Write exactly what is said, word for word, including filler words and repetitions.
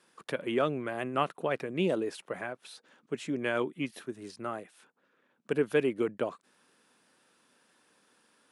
to a young man, not quite a nihilist perhaps, but you know, eats with his knife, but a very good doctor.